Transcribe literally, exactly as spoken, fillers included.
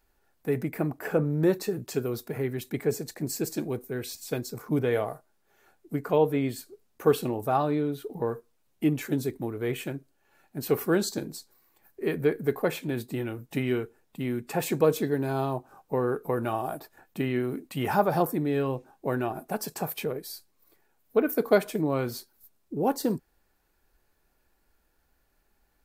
They become committed to those behaviors because it's consistent with their sense of who they are. We call these personal values or intrinsic motivation. And so, for instance, it, the, the question is, do you know, do you do you test your blood sugar now or or not? Do you do you have a healthy meal or not? That's a tough choice. What if the question was, what's important?